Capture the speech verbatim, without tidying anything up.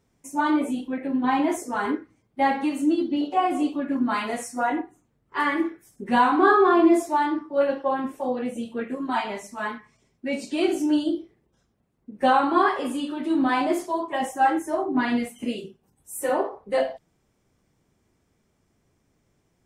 one is equal to minus one. That gives me beta is equal to minus one, and gamma minus one whole upon four is equal to minus one, which gives me gamma is equal to minus four plus one, so minus three. So the